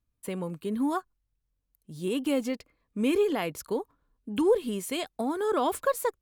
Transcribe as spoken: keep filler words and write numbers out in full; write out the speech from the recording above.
سے ممکن ہوا۔ یہ گیجٹ میری لائٹس کو دور ہی سے آن اور آف کر سکتا